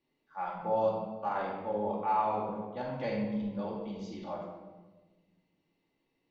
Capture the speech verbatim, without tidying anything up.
行過大埔滘綠蔭徑見到電視台